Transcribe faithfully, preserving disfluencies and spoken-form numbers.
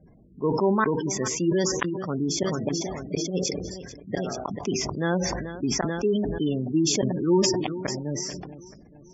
Glaucoma is a serious condition that damages the optic nerve, resulting in vision loss and blindness.